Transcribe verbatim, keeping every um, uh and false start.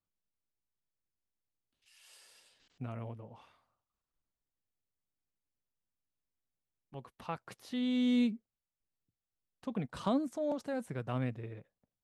なるほど。僕、パクチー、特に乾燥したやつがダメで、